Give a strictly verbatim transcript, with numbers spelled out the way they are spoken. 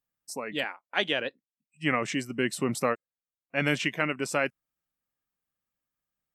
It's like, yeah, I get it. You know, she's the big swim star. And then she kind of decides,